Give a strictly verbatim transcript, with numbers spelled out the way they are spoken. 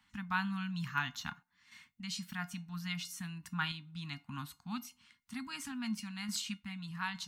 spre banul Mihalcea. Deși frații Buzești sunt mai bine cunoscuți, trebuie să-l menționez și pe Mihalcea